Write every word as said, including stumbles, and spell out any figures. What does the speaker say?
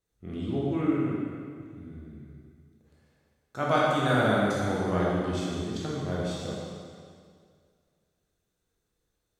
음, 이 곡을 음, 까바띠나라는 제목으로 알고 계시는 분이 참 많으시죠.